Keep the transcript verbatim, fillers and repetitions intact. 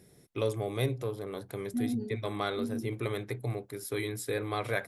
los momentos en los que me estoy Ujú, sintiendo mal, o sea, ujú, simplemente como que soy un ser más reactivo